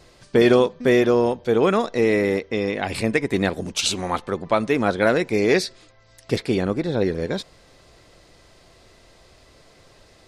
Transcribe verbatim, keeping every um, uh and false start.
Pero, pero, pero bueno, eh, eh, hay gente que tiene algo muchísimo más preocupante y más grave, que es que es que ya no quiere salir de casa.